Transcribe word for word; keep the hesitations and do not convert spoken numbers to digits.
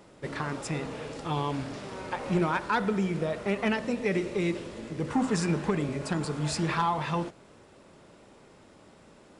The content, um, you know, I, I believe that, and, and I think that it, it, the proof is in the pudding in terms of you see how healthy